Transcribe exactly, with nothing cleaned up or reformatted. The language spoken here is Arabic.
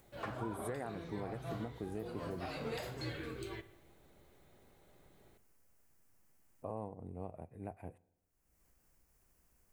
انتوا ازاي عملتوها؟ جت في دماغكم ازاي الفكرة دي؟ اه اللي هو لا.